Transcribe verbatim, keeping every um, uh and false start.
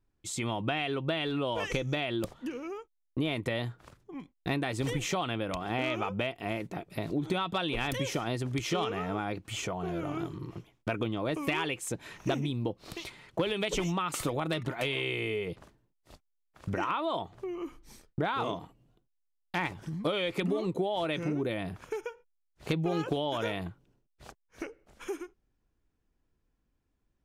Bello, bello, che bello. Niente? Eh dai, sei un piscione, vero? Eh vabbè, eh, eh, ultima pallina, eh, piscione, sei un piscione. Ma che piscione, vero? Vergognoso. Questo è Alex da bimbo. Quello invece è un mastro, guarda, è eh. bravo. Bravo. Eh, eh, che buon cuore pure. Che buon cuore.